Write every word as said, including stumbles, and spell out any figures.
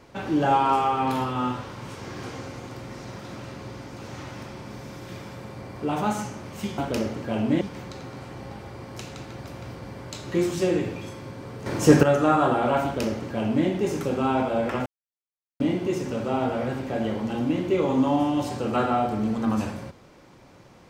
La, la fase fija verticalmente. ¿Qué sucede? Se traslada la gráfica verticalmente, se traslada la gráfica verticalmente, se traslada la gráfica diagonalmente o no se traslada de ninguna manera.